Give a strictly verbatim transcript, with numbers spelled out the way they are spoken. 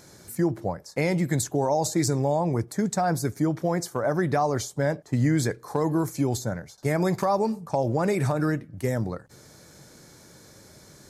fuel points. And you can score all season long with two times the fuel points for every dollar spent to use at Kroger Fuel Centers. Gambling problem? Call one eight hundred gambler.